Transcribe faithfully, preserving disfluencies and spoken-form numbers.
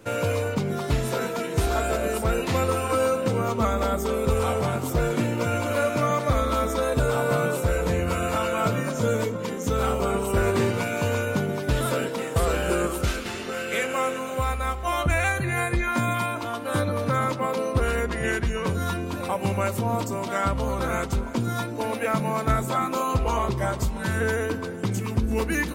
My photo gabonatu, obiamo na sano bokachu, tu